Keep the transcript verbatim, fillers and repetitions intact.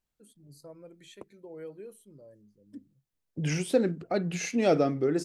İnsanları bir şekilde oyalıyorsun da aynı zamanda. Düşünsene, hadi düşünüyor adam böyle